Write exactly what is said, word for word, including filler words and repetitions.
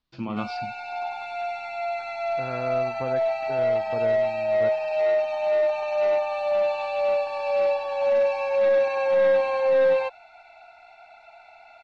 mal lassen. Äh, bei der, äh, bei der, bei